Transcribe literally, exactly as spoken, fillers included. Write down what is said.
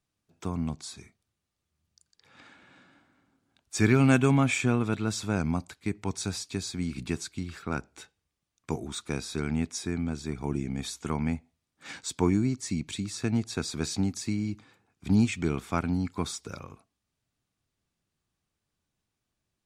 To noci. Cyril Nedoma šel vedle své matky po cestě svých dětských let, po úzké silnici mezi holými stromy, spojující Přísenice s vesnicí, v níž byl farní kostel.